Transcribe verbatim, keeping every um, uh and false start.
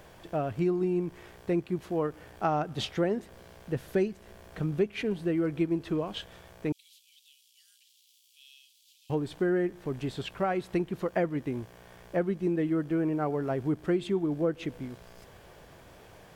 uh, healing. Thank you for uh, the strength, the faith, convictions that you are giving to us. Thank you for the Holy Spirit, for Jesus Christ. Thank you for everything, everything that you're doing in our life. We praise you, we worship you.